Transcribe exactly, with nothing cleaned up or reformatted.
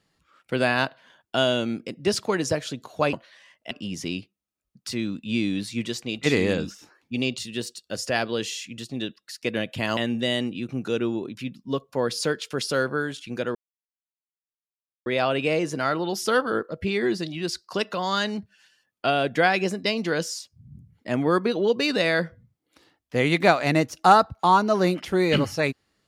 for that. Um, it, Discord is actually quite easy to use. You just need to. It is. You need to just establish. You just need to get an account, and then you can go to. If you look for search for servers, you can go to Reality Gaze, and our little server appears, and you just click on uh, "Drag Isn't Dangerous," and we're we'll be there. There you go, and it's up on the link tree. It'll say